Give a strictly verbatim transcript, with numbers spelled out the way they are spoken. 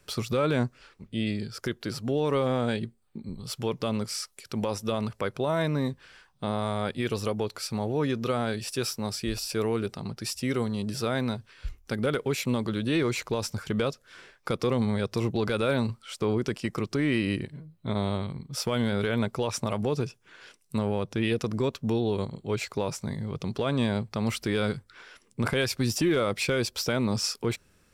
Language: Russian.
обсуждали, и скрипты сбора, и сбор данных с каких-то баз данных, пайплайны, и разработка самого ядра. Естественно, у нас есть все роли там, и тестирования, и дизайна и так далее. Очень много людей, очень классных ребят, которым я тоже благодарен, что вы такие крутые, и э, с вами реально классно работать. Ну, вот. И этот год был очень классный в этом плане, потому что я, находясь в позитиве, общаюсь постоянно с очень